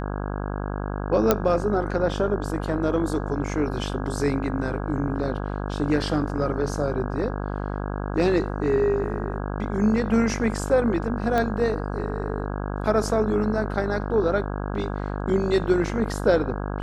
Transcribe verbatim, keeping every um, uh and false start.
Valla bazen arkadaşlarla biz de kendi aramızda konuşuyoruz işte bu zenginler, ünlüler, işte yaşantılar vesaire diye. Yani e, bir ünlüye dönüşmek ister miydim? Herhalde e, parasal yönünden kaynaklı olarak bir ünlüye dönüşmek isterdim.